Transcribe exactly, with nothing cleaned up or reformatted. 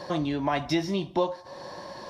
you my Disney book